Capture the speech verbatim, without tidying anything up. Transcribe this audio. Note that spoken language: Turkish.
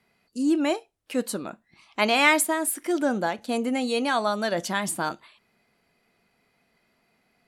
İyi mi, kötü mü? Yani eğer sen sıkıldığında kendine yeni alanlar açarsan,